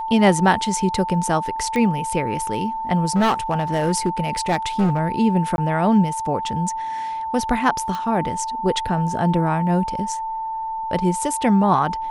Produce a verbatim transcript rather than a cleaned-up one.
Inasmuch as he took himself extremely seriously, and was not one of those who can extract humour even from their own misfortunes, was perhaps the hardest which comes under our notice. But his sister Maud,